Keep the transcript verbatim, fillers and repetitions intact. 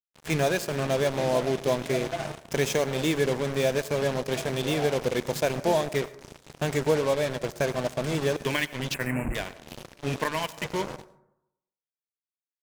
Fino adesso non abbiamo avuto anche tre giorni libero, quindi adesso abbiamo tre giorni libero per riposare un po', anche, anche quello va bene per stare con la famiglia. Domani cominciano i mondiali. Un pronostico?